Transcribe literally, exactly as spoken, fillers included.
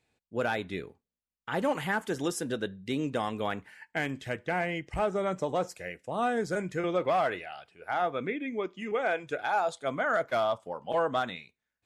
what I do. I don't have to listen to the ding-dong going, and today President Zelensky flies into LaGuardia to have a meeting with U N to ask America for more money.